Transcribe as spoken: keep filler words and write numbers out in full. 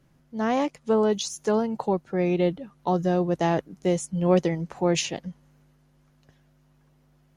Nyack village still incorporated, although without this northern portion.